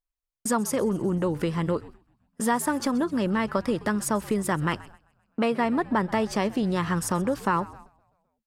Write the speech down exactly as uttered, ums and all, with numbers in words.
Dòng xe ùn ùn đổ về Hà Nội. Giá xăng trong nước ngày mai có thể tăng sau phiên giảm mạnh. Bé gái mất bàn tay trái vì nhà hàng xóm đốt pháo.